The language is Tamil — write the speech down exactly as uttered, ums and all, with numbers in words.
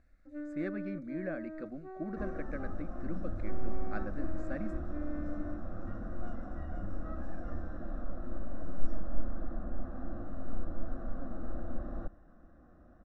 சேவையை மீள அளிக்கவும் கூடுதல் கட்டணத்தை திரும்ப கேட்டும் அல்லது சரி